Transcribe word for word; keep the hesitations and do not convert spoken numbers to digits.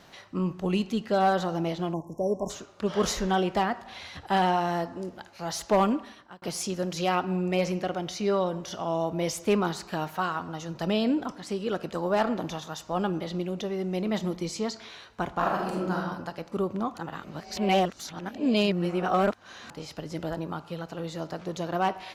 polítiques o de més, no, no, el criteri de proporcionalitat respon a que si hi ha més intervencions o més temes que fa un ajuntament, el que sigui, l'equip de govern, doncs es respon amb més minuts, evidentment, i més notícies per part d'aquest grup, no? Per exemple, tenim aquí la televisió del TAC dotze gravat,